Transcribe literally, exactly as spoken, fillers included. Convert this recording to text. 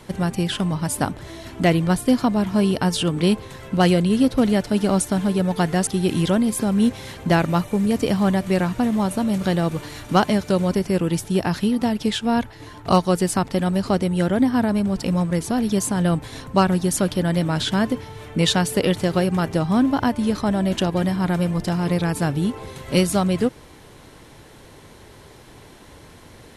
خدمت شما هستم. در این بسته خبرهایی از جمله بیانیه تولیت‌های آستان‌های مقدس که ایران اسلامی در محکومیت اهانت به رهبر معظم انقلاب و اقدامات تروریستی اخیر در کشور، آغاز ثبت نام خادمیاران حرم مت امام رضا علیه السلام برای ساکنان مشهد، نشست ارتقای مداحان و ادعیه خوانان جوان حرم مطهر رضوی، اعزام دو